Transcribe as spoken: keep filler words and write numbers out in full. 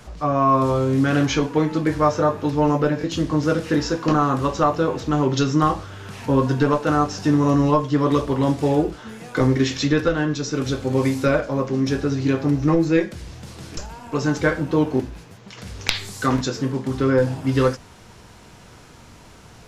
Jménem Showpointu bych vás rád pozval na benefiční koncert, který se koná dvacátého osmého března od devatenáct hodin v divadle Pod lampou, kam když přijdete, nejen, že se dobře pobavíte, ale pomůžete zvířatům v nouzi v plzeňské Útolku, kam přesně poputově výdělek